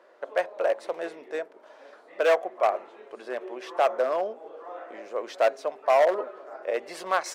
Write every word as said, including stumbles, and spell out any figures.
É perplexo, ao mesmo tempo preocupado. Por exemplo, o Estadão, o Estado de São Paulo, é, desmascara